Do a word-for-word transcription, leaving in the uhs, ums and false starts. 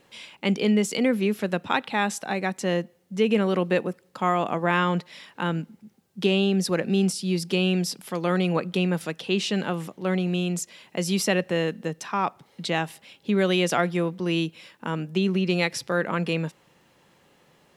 And in this interview for the podcast, I got to dig in a little bit with Carl around um, games, what it means to use games for learning, what gamification of learning means. As you said at the, the top, Jeff, he really is arguably um, the leading expert on gamification.